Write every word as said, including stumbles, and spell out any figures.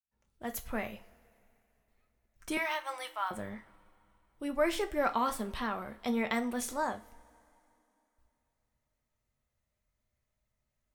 Let's pray. Dear Heavenly Father, we worship your awesome power and your endless love.